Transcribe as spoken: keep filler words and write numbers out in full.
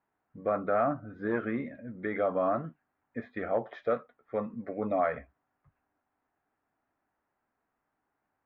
Bandar Seri Begawan ist die Hauptstadt von Brunei.